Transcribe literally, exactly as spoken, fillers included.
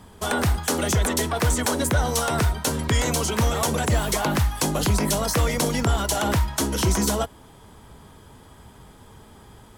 Прощай, теперь пока сегодня стала ты ему женой, а он бродяга. По жизни холостой, ему не надо жизни золотой.